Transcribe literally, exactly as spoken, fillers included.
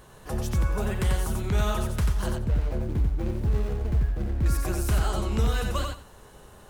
Чтобы не замерз, ты сказала мной.